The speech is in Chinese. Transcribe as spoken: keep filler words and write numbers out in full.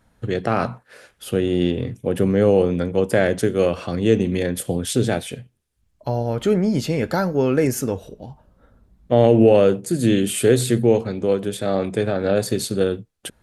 特别大，所以我就没有能够在这个行业里面从事下去。哦，就你以前也干过类似的活。呃，我自己学习过很多，就像 data analysis 的